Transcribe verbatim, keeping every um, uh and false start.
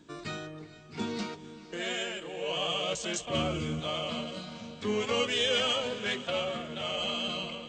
Pero a su espalda tu novia lejana